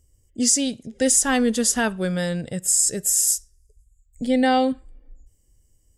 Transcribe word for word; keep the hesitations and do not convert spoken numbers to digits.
You see, this time you just have women. It's, it's, you know,